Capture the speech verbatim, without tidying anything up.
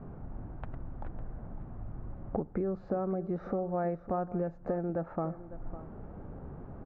купил самый дешевый айпад для стендоффа